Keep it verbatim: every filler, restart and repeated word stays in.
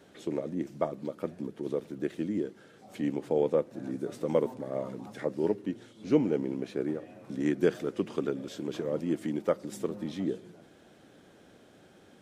حصلنا عليه بعد ما قدمت وزارة الداخلية في مفاوضات اللي استمرت مع الاتحاد الأوروبي جملة من المشاريع اللي هي داخلة تدخل المشاريع هذه في نطاق الاستراتيجية